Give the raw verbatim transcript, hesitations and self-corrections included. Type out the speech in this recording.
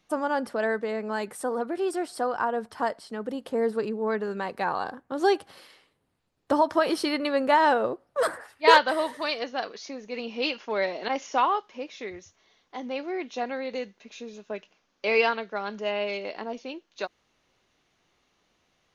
someone on Twitter being like, celebrities are so out of touch. Nobody cares what you wore to the Met Gala. I was like, the whole point is she didn't even go. Yeah, the whole point is that she was getting hate for it. And I saw pictures, and they were generated pictures of like Ariana Grande, and I think John